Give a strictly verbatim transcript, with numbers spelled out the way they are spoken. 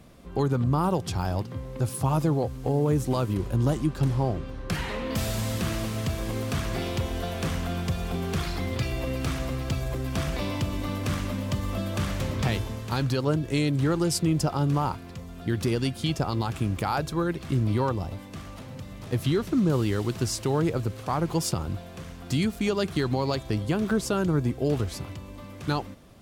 or the model child, the Father will always love you and let you come home. Hey, I'm Dylan, and you're listening to Unlocked, your daily key to unlocking God's Word in your life. If you're familiar with the story of the prodigal son, do you feel like you're more like the younger son or the older son? Now,